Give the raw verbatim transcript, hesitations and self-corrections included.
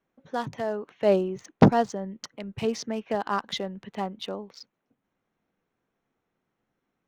Plateau phase present in pacemaker action potentials.